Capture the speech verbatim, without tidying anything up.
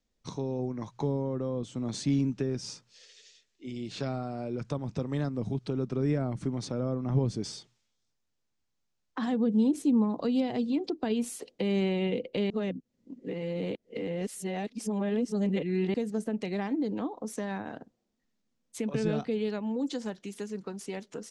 bajo, unos coros, unos sintes y ya lo estamos terminando. Justo el otro día fuimos a grabar unas voces. Ay, buenísimo. Oye, allí en tu país, eh, eh, jue- eh, eh, se- aquí son muebles donde el eje es bastante grande, ¿no? O sea, O siempre veo sea, que llegan muchos artistas en conciertos.